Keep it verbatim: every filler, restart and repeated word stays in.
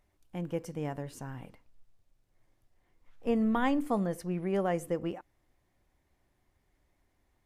and get to the other side. In mindfulness, we realize that we